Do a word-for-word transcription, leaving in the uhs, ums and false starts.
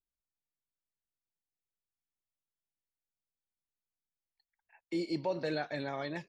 Y, y ponte en la, en la vaina